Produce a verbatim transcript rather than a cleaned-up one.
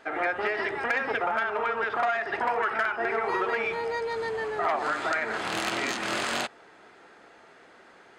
We got Jesse Benson behind the wheel of this Classic four trying to take over the lead. Oh, Brent Sanders.